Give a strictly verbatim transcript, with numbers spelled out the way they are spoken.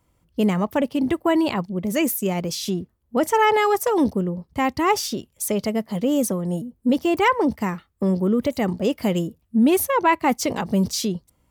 Yana mafarkin duk wani abu da zai siya da shi. Wata rana wata ungulu ta tashi sai ta ga kare zaune. Me ke damunka? Ungulu ta tambayi kare. Me yasa baka cin abinci?